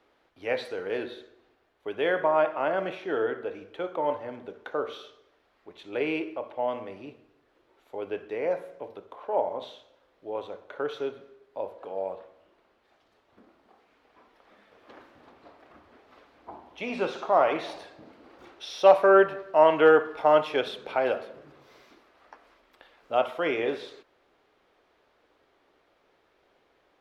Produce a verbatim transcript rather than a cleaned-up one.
Yes, there is. For thereby I am assured that he took on him the curse which lay upon me, for the death of the cross was accursed of God. Jesus Christ suffered under Pontius Pilate. That phrase